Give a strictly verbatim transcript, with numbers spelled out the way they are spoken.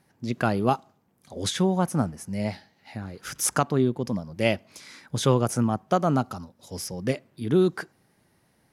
次回はお正月なんですね。はい、ふつかということなので、お正月真っ只中の放送でゆるーく